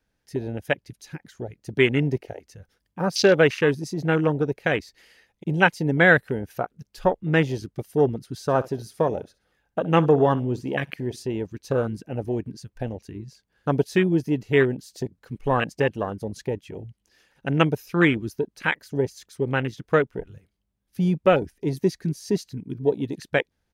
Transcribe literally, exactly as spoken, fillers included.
an effective tax rate to be an indicator. Our survey shows this is no longer the case. In Latin America, in fact, the top measures of performance were cited as follows. At number one was the accuracy of returns and avoidance of penalties. Number two was the adherence to compliance deadlines on schedule. And number three was that tax risks were managed appropriately. For you both, is this consistent with what you'd expect